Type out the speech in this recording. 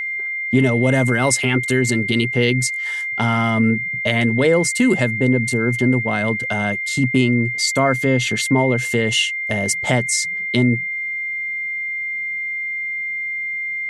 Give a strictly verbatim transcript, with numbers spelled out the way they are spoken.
you know, whatever else, hamsters and guinea pigs. Um, and whales, too, have been observed in the wild, uh, keeping starfish or smaller fish as pets in